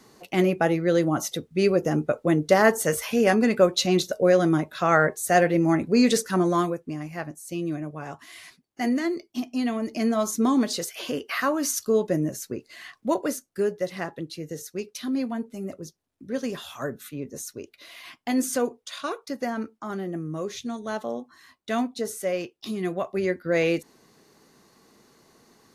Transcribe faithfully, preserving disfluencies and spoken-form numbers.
anybody really wants to be with them. But when Dad says, hey, I'm going to go change the oil in my car Saturday morning, will you just come along with me? I haven't seen you in a while. And then, you know, in, in those moments, just, hey, how has school been this week? What was good that happened to you this week? Tell me one thing that was really hard for you this week. And so talk to them on an emotional level. Don't just say, you know, what were your grades?